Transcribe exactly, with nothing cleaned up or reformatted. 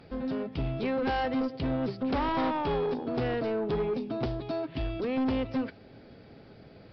Your heart is too strong anyway. We need to